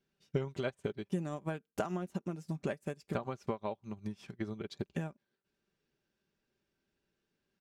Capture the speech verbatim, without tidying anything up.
Und gleichzeitig. Genau, weil damals hat man das noch gleichzeitig gemacht. Damals war Rauchen noch nicht gesundheitsschädlich. Ja.